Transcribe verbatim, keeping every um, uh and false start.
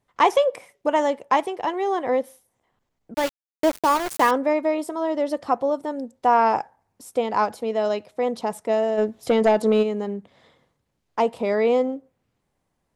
I think what I like, I think Unreal and Earth, like the songs sound very, very similar. There's a couple of them that stand out to me though. Like Francesca stands out to me, and then Icarian.